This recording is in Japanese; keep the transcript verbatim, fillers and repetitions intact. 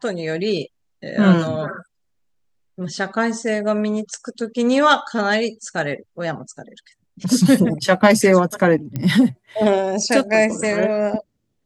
ことにより、えー、あの、うん、社会性が身につくときにはかなり疲れる。親も疲れるけど。社会性は疲れるね。うん、社会性は。